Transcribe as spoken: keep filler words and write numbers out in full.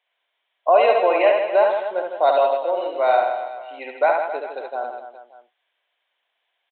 آیا باید زخم فلاخن و تیربخت ستم